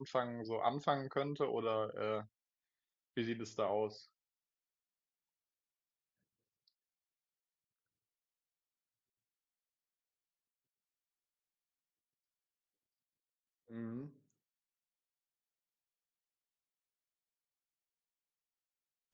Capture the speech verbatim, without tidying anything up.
Anfang so anfangen könnte oder äh, wie sieht es da aus? Mhm.